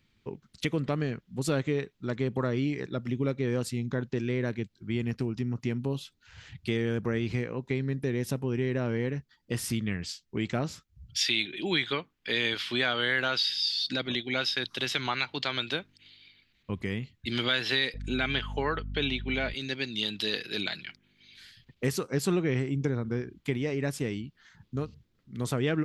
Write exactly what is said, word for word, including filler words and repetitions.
Che, contame, vos sabés que la que por ahí, la película que veo así en cartelera que vi en estos últimos tiempos, que por ahí dije, ok, me interesa, podría ir a ver, es Sinners. ¿Ubicás? Sí, ubico. Eh, fui a ver as- la película hace tres semanas justamente Ok. y me parece la mejor película independiente del año. Eso, eso es lo que es interesante. Quería ir hacia ahí. No, no sabía